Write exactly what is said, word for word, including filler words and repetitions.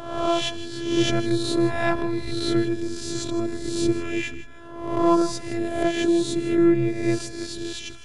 Each of this so happily inserted into this under consideration, promise and actual security against this mischief.